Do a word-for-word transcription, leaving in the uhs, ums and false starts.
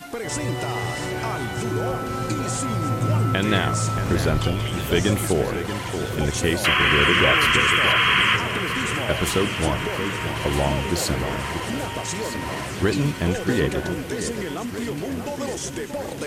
Presenta al duro y sin guantes. And now, presenting Fig and Four in the case of the Greater Gatsby. Episode one, A Long December. Written and created